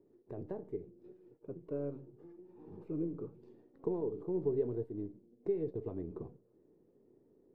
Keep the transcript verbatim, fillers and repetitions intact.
¿Cantar qué? Cantar flamenco. ¿Cómo, cómo podríamos definir qué es el flamenco?